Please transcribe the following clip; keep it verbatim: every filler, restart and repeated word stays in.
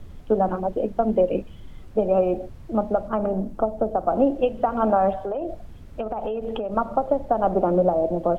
तुलनामा चाहिँ एकदम धेरै धेरै मतलब आई मिन कस्तो छ भने एकजना नर्सले एउटा एज केयरमा पचास जना बिरामीलाई हेर्नुपर्छ